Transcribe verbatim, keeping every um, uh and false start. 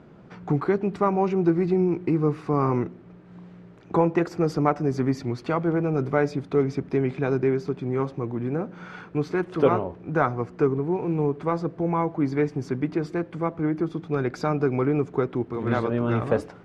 Конкретно това можем да видим и в а, контекста на самата независимост. Тя е обявена на двадесет и втори септември хиляда деветстотин и осма година, но след това... Търново. Да, в Търново, но това са по-малко известни събития. След това правителството на Александър Малинов, което управлява тогава... манифеста.